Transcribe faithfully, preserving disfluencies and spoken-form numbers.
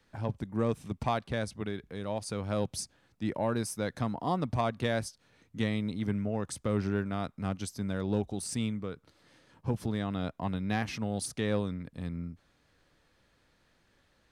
help the growth of the podcast, but it, it also helps the artists that come on the podcast gain even more exposure, not not just in their local scene, but hopefully on a on a national scale, and and